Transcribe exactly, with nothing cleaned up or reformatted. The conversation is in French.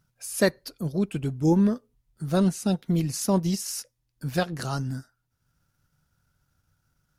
sept route de Beaume, vingt-cinq mille cent dix Vergranne